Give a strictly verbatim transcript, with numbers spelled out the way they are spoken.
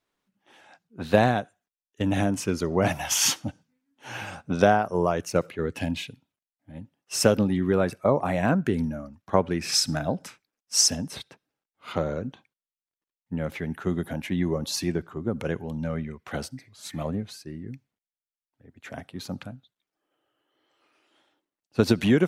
that enhances awareness. That lights up your attention. Right? Suddenly you realize, oh, I am being known. Probably smelt, sensed, heard. You know, if you're in cougar country, you won't see the cougar, but it will know you're present. It will smell you, see you, maybe track you sometimes. So it's a beautiful